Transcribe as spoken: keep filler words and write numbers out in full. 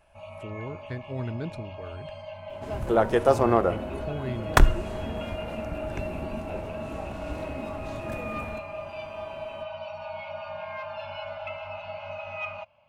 For an ornamental word. Claqueta sonora. Coin.